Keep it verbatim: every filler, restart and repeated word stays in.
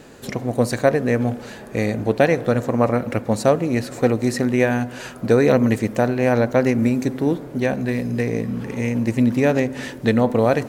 Nosotros como concejales debemos eh, votar y actuar en forma re responsable, y eso fue lo que hice el día de hoy al manifestarle al alcalde mi inquietud ya de, de, de, en definitiva de, de no aprobar